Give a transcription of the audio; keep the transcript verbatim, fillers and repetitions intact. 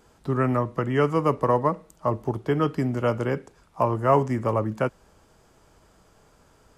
Durant el període de prova, el porter no tindrà dret al gaudi de l'habitatge